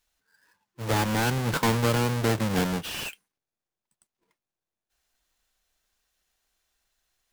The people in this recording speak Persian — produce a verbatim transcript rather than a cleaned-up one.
و من میخوام برم ببینمش.